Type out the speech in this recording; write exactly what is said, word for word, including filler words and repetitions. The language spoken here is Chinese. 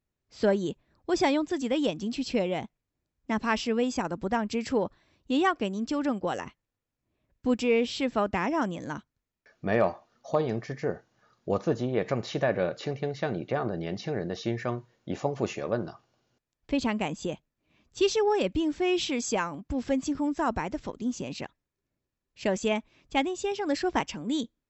所以我想用自己的眼睛去确认，哪怕是微小的不当之处，也要给您纠正过来。不知是否打扰您了？没有，欢迎之至。我自己也正期待着倾听像你这样的年轻人的心声，以丰富学问呢。非常感谢。其实我也并非是想不分青红皂白地否定先生。首先，假定先生的说法成立，